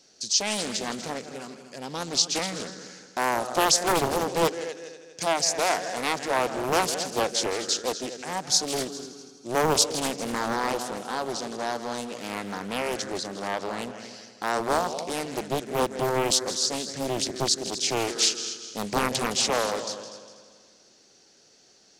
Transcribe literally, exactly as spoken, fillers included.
to change, and I'm kind of, and I'm, and I'm on this journey. Uh, fast forward a little bit past that, and after I'd left that church at the absolute lowest point in my life, when I was unraveling and my marriage was unraveling, I walked in the big red doors of Saint Peter's Episcopal Church in downtown Charlotte,